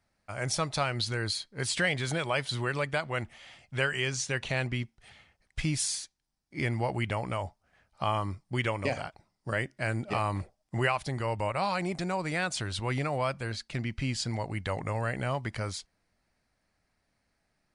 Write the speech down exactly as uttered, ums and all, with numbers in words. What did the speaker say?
Uh, and sometimes there's, it's strange, isn't it? Life is weird like that when there is, there can be peace in what we don't know. Um, we don't know yeah. that, right? And yeah. um, we often go about, oh, I need to know the answers. Well, you know what? There's can be peace in what we don't know right now, because